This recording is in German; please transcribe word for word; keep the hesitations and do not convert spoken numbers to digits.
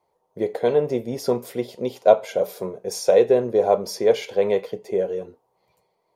Wir können die Visumpflicht nicht abschaffen, es sei denn, wir haben sehr strenge Kriterien.